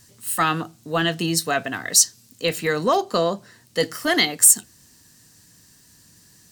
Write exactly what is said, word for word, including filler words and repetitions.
from one of these webinars. If you're local, the clinics